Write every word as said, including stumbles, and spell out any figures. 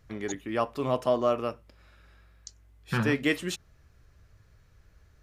gerekiyor yaptığın hatalardan. İşte geçmiş